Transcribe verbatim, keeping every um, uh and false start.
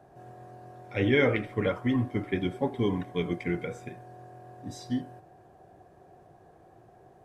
Ailleurs, il faut la ruine peuplée de fantômes pour évoquer le passé. Ici...